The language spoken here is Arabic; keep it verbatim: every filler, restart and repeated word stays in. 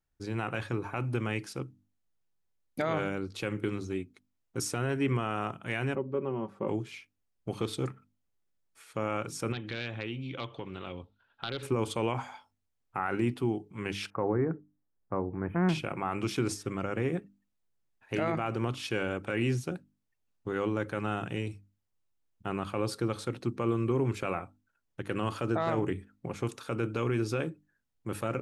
عايزين على الآخر لحد ما يكسب اه. الشامبيونز ليج. السنة دي ما يعني ربنا ما وفقوش وخسر. فالسنة الجاية هيجي أقوى من الأول. عارف لو صلاح عقليته مش قوية أو مش امم. ما عندوش الاستمرارية، هيجي اه. بعد ماتش باريس ده ويقول لك أنا إيه، أنا خلاص كده خسرت البالون دور ومش هلعب. لكن هو خد اه. الدوري وشفت خد الدوري إزاي، مفرق